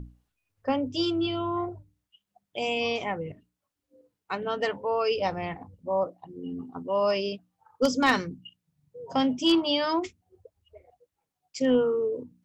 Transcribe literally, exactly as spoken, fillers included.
Continue. Eh, a ver. Another boy. A ver. Boy, a boy. Guzmán. Continue to